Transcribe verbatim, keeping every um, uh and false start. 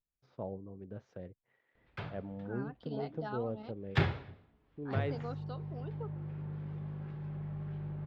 Sol, o nome da série. É Ah, muito, que muito legal, boa né? também. Aí você Mas gostou muito?